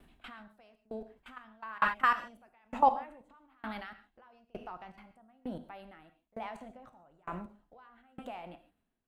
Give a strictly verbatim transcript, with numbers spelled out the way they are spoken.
ทาง Facebook ทาง ไลน์ ทาง Instagram โทรมาทุกช่องทางเลยนะเรายังติดต่อกันฉันจะไม่หนีไปไหนแล้วฉันก็ขอย้ำว่าให้แกเนี่ย